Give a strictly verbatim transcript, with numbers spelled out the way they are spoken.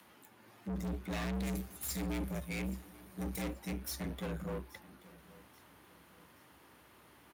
They planned a semi-parade with a thick central route.